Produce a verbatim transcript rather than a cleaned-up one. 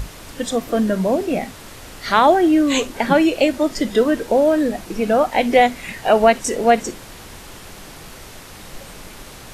hospital for pneumonia. How are you? How are you able to do it all? You know, and uh, uh, what what